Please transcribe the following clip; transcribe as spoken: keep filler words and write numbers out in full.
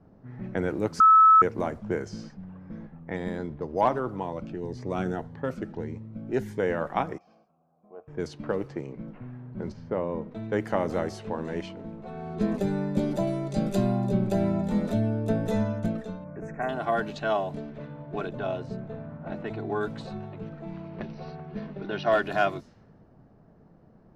and it looks like this. And the water molecules line up perfectly, if they are ice, with this protein. And so they cause ice formation. It's kind of hard to tell what it does. I think it works. I think it's, but there's hard to have a